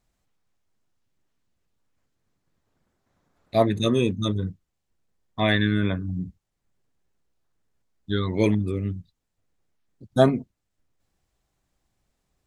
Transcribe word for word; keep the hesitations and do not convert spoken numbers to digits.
Tabii tabii tabii. Aynen öyle. Yok olmaz olmaz. Sen